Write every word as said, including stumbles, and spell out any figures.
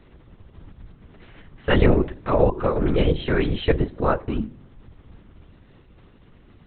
Салют, а okko у меня еще еще бесплатный.